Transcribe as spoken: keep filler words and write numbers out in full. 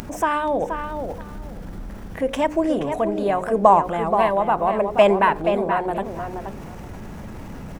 เศร้าคือแค่ผู้หญิงคนเดียวคือบอกแล้วไงว่าแบบว่ามันเป็นแบบนี้มาตั้ง